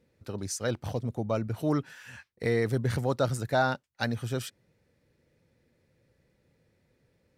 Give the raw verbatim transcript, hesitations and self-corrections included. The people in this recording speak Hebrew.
יותר בישראל, פחות מקובל בחול, ובחברות ההחזקה, אני חושב ש...